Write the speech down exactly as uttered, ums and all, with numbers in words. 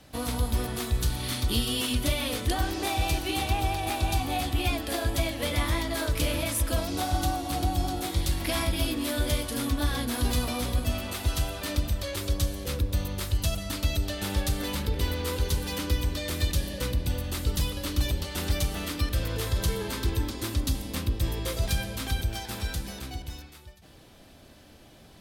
¿Y de dónde viene el viento del verano que es como cariño de tu mano?